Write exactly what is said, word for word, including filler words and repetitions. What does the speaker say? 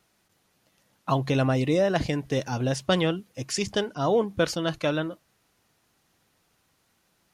Aunque la mayoría de la gente habla español, existen aún personas que hablan